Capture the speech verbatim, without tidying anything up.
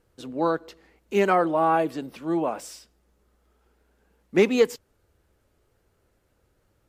has worked in our lives and through us. Maybe it's